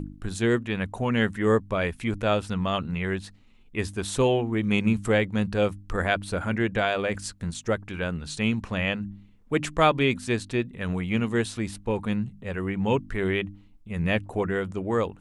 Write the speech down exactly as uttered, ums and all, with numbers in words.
preserved in a corner of Europe by a few thousand mountaineers, is the sole remaining fragment of perhaps a hundred dialects constructed on the same plan, which probably existed and were universally spoken at a remote period in that quarter of the world.